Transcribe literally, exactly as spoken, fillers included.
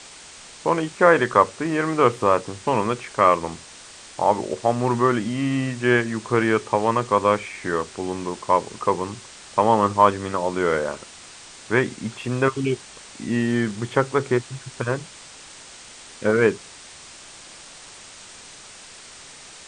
Sonra iki aylık kaptı. yirmi dört saatin sonunda çıkardım. Abi o hamur böyle iyice yukarıya tavana kadar şişiyor. Bulunduğu kab kabın tamamen hacmini alıyor yani. Ve içinde böyle e, bıçakla kesmişsen evet.